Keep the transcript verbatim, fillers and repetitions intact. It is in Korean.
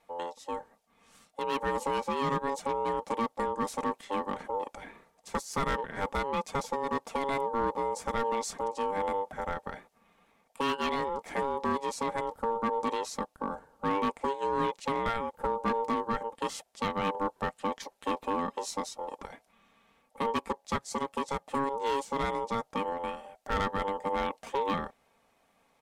매주 이미 방송에서 여러 번 설명드렸던 것으로 기억을 합니다. 첫사람 아담의 자손으로 태어난 모든 사람을 상징하는 바라바. 그에게는 강도짓을 한 공범들이 있었고 원래 그 유월절 날 공범들과 함께 십자가에 못 박혀 죽게 되어 있었습니다. 그런데 급작스럽게 잡혀온 예수라는 자 때문에 바라바는 그날 풀려